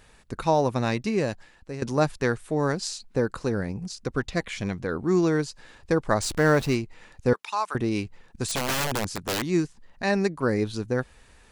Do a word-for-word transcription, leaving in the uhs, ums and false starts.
the call of an idea, they had left their forests, their clearings, the protection of their rulers, their prosperity, their poverty, the surroundings of their youth, and the graves of their